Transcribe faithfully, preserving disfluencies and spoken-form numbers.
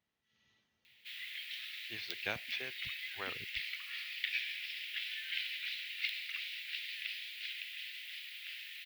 If the cap fit, wear it.